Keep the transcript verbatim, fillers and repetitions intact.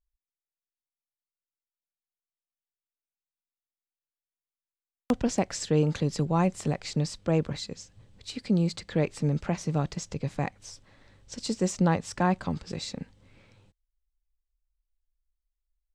Plus X three includes a wide selection of spray brushes, which you can use to create some impressive artistic effects, such as this night sky composition.